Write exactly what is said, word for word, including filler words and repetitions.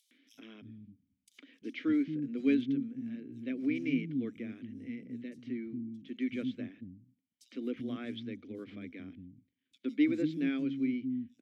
um, the truth and the wisdom uh, that we need, Lord God, and, and that to, to do just that, to live lives that glorify God. So be with us now as we